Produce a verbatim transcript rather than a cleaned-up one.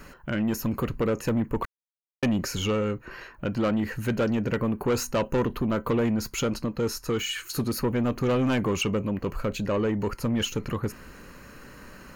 nie są korporacjami pokrojowymi Enix, że dla nich wydanie Dragon Questa, portu na kolejny sprzęt, no to jest coś w cudzysłowie naturalnego, że będą to pchać dalej, bo chcą jeszcze trochę